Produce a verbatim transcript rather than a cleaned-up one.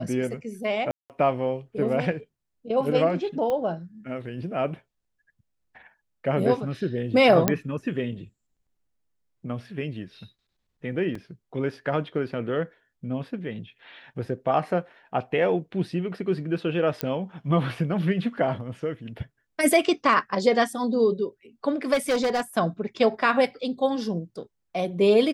Se você quiser, Tá bom, você eu, vai. eu Vou levar vendo um de X. boa. Não vende nada. Carro desse Eu, não se vende. Carro meu, desse não se vende. Não se vende isso. Entenda isso. Cole- Carro de colecionador não se vende. Você passa até o possível que você conseguir da sua geração, mas você não vende o carro na sua vida. mas é que tá, a geração do, do. Como que vai ser a geração? Porque o carro é em conjunto. É dele